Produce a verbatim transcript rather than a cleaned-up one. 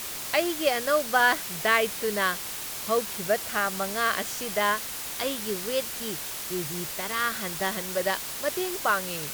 ꯑꯩꯒꯤ ꯑꯅꯧꯕ ꯗꯥꯏꯠꯇꯨꯅ ꯍꯧꯈꯤꯕ ꯊꯥ ꯃꯉꯥ ꯑꯁꯤꯗ ꯑꯩꯒꯤ ꯋꯦꯠꯀꯤ ꯀꯦꯖꯤ ꯇꯔꯥ ꯍꯟꯊꯍꯟꯕꯗ ꯃꯇꯦꯡ ꯄꯥꯡꯉꯦ꯫